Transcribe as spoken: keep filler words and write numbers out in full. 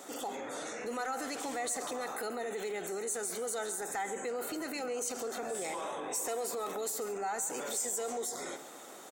Numa roda de conversa aqui na Câmara de Vereadores, às duas horas da tarde, pelo fim da violência contra a mulher. Estamos no agosto lilás e precisamos